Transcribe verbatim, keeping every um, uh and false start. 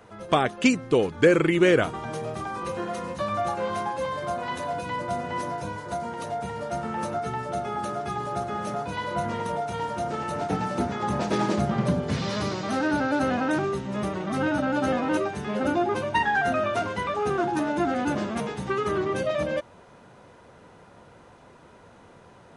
Paquito de Rivera.